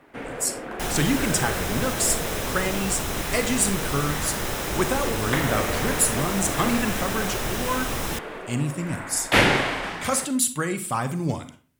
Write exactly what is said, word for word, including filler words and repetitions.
So you can tackle nooks, crannies, edges, and curves without worrying about drips, runs, uneven coverage, or anything else. Custom Spray five in one.